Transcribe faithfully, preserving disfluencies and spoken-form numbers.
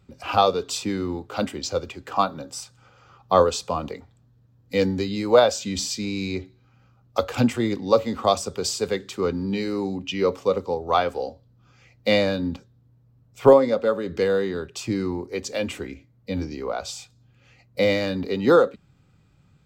how the two countries, how the two continents are responding. In the U S, you see a country looking across the Pacific to a new geopolitical rival and throwing up every barrier to its entry into the U S. And in Europe,